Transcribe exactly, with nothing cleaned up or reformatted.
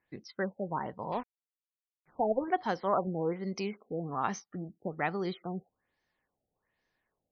roots for survival. Solving the puzzle of noise-induced hearing loss leads to revolutionary